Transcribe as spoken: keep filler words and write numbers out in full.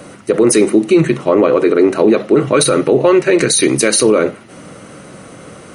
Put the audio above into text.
日本政府堅決捍衛我哋嘅領土，日本海上保安廳嘅船隻數量